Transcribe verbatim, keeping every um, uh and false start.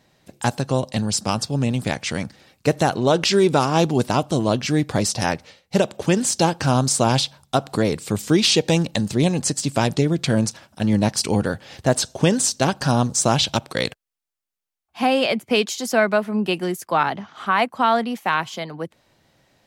ethical, and responsible manufacturing. Get that luxury vibe without the luxury price tag. Hit up quince.com slash upgrade for free shipping and three sixty-five day returns on your next order. That's quince.com slash upgrade. Hey, it's Paige DeSorbo from Giggly Squad. High quality fashion with